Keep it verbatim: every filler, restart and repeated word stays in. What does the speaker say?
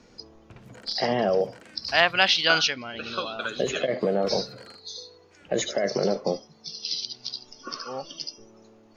Ow. I haven't actually done strip mining in a while. I just cracked my knuckle. I just cracked my knuckle. Cool.